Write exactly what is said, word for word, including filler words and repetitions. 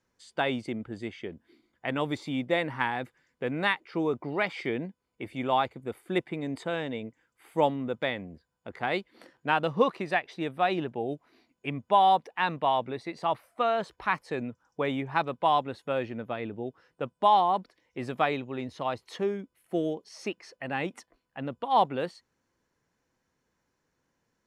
stays in position. And obviously you then have the natural aggression, if you like, of the flipping and turning from the bend, okay? Now the hook is actually available in barbed and barbless. It's our first pattern where you have a barbless version available. The barbed is available in size two, four, six and eight, and the barbless